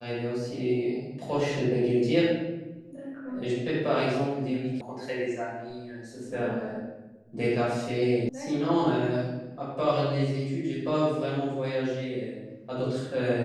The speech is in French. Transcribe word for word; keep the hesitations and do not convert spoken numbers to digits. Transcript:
Elle est aussi proche de Agadir. D'accord. Je fais par exemple des week-ends rencontrer des amis, euh, se faire euh, des cafés. Sinon, D'accord. euh, à part les études, j'ai pas vraiment voyagé euh, à d'autres euh,